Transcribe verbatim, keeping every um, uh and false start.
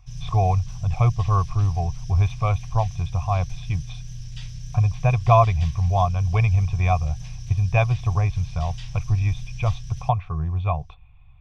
Scorn and hope of her approval were his first prompters to higher pursuits, and instead of guarding him from one and winning him to the other, his endeavours to raise himself had produced just the contrary result.